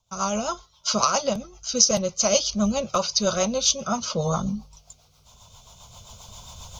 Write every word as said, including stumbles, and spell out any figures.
Mahler vor allem für seine Zeichnungen auf tyrrhenischen Amphoren.